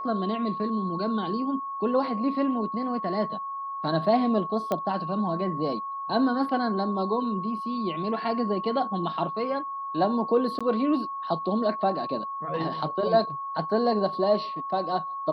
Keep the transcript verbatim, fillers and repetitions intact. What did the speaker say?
لما نعمل فيلم مجمع ليهم، كل واحد ليه فيلم واثنين وثلاثه، فانا فاهم القصه بتاعته، فاهم هو جه ازاي. اما مثلا لما جم دي سي يعملوا حاجه زي كده، هم حرفيا لما كل السوبر هيروز حطهم لك فجاه كده، ايوه حط لك حط لك ذا فلاش فجاه.